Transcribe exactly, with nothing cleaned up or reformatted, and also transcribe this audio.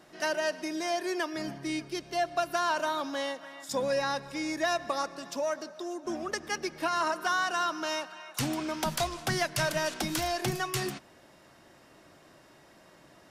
करे दिलेरी न मिलती किते बाजारा में, सोया की रे बात छोड़ तू ढूंढ के दिखा हजारा में, खून में पंप ये करे दिलेरी न मिलती।